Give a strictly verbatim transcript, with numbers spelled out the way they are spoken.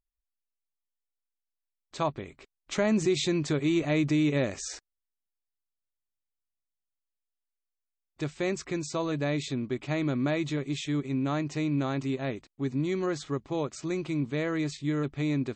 Topic: Transition to E A D S. Defense consolidation became a major issue in nineteen ninety-eight, with numerous reports linking various European defense